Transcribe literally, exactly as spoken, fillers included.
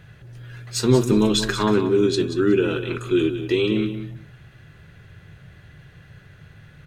Some of the most common moves in Ruda include Dame,